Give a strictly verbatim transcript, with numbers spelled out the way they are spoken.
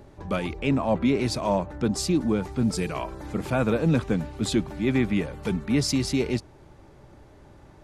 by n a b s a punt co punt z a. Vir verdere inligting besoek w w w punt b c c s